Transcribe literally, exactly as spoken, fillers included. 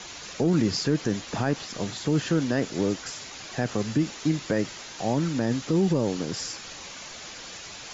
Only certain types of social networks have a big impact on mental wellness.